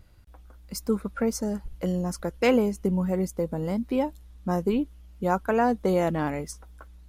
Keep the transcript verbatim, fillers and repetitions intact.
Estuvo presa en las cárceles de mujeres de Valencia, Madrid y Alcalá de Henares.